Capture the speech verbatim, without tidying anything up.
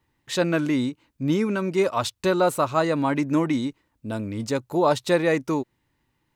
ಎಲೆಕ್ಷನ್ನಲ್ಲಿ ನೀವ್ ನಮ್ಗೆ ಅಷ್ಟೆಲ್ಲ ಸಹಾಯ ಮಾಡಿದ್ನೋಡಿ ನಂಗ್ ನಿಜಕ್ಕೂ ಆಶ್ಚರ್ಯ ಆಯ್ತು.